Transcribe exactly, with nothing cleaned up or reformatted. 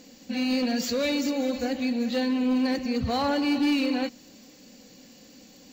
سعدوا ففي الجنة خالدين